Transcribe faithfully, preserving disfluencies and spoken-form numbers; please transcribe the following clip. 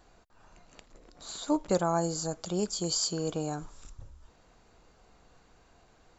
супер айза третья серия